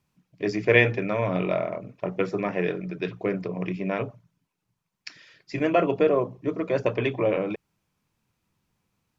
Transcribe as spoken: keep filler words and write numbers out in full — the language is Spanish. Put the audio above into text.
es diferente, ¿no? A la- al personaje del, del- del cuento original. Sin embargo, pero yo creo que a esta película